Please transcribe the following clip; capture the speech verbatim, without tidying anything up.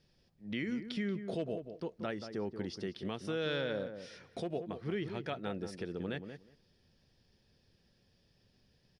琉球古墓と題してお送りしていきます。古墓、まあ、古い墓なんですけれどもね、